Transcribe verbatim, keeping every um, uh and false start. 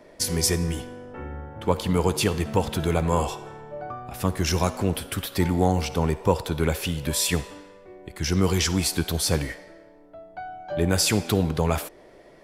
mes ennemis, toi qui me retires des portes de la mort, afin que je raconte toutes tes louanges dans les portes de la fille de Sion, et que je me réjouisse de ton salut. Les nations tombent dans la